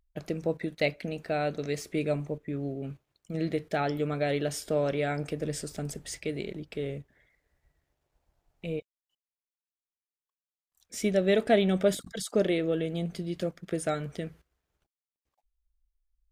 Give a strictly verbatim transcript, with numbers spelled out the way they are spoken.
parte un po' più tecnica dove spiega un po' più nel dettaglio magari la storia anche delle sostanze psichedeliche. E sì, davvero carino, poi super scorrevole, niente di troppo pesante.